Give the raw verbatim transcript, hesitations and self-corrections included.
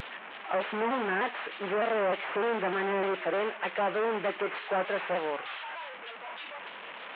Els nounats ja reaccionen de manera diferent a cada un d'aquests quatre sabors.